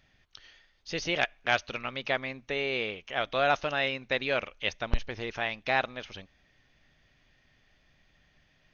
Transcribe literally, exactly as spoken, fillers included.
Sí, sí, ga- gastronómicamente, claro, toda la zona de interior está muy especializada en carnes, pues en